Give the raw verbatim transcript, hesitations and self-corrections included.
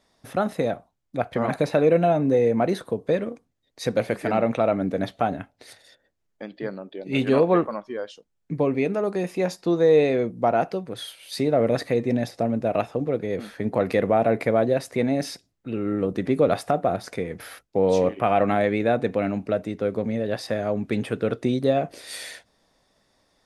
Francia, las primeras Ah, que salieron eran de marisco, pero se perfeccionaron entiendo, claramente en España. entiendo, entiendo. Y Yo yo, no vol- desconocía eso. volviendo a lo que decías tú de barato, pues sí, la verdad es que ahí tienes totalmente razón, porque Mm, pf, en cualquier bar al que vayas tienes lo típico, las tapas, que pf, por sí, pagar una bebida te ponen un platito de comida, ya sea un pincho de tortilla